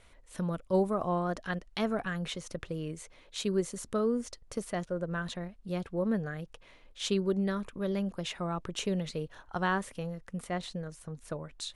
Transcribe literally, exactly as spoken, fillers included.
Somewhat overawed and ever anxious to please, she was disposed to settle the matter, yet womanlike, she would not relinquish her opportunity of asking a concession of some sort.